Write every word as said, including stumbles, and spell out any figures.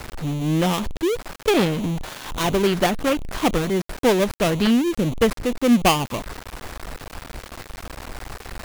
Naughty thing! I believe that great cupboard is full of sardines and biscuits and bava."